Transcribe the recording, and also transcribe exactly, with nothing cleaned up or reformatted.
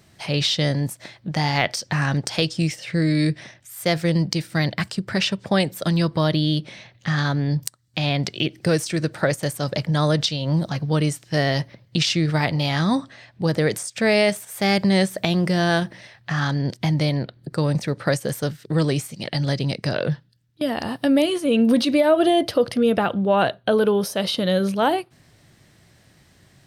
that um, take you through seven different acupressure points on your body, um, and it goes through the process of acknowledging like what is the issue right now, whether it's stress, sadness, anger, um, and then going through a process of releasing it and letting it go. Yeah, amazing. Would you be able to talk to me about what a little session is like?